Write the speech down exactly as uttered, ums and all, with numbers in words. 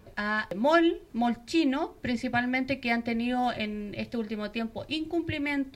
a mall, mall chino, principalmente, que han tenido en este último tiempo incumplimiento